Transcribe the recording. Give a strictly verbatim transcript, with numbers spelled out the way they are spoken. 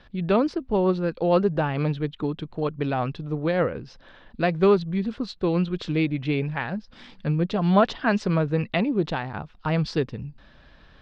You don't suppose that all the diamonds which go to court belong to the wearers, like those beautiful stones which Lady Jane has, and which are much handsomer than any which I have, I am certain.